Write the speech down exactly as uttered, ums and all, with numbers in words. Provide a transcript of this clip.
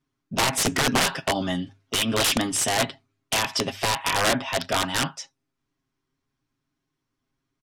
"That's a good luck omen," the Englishman said, after the fat Arab had gone out.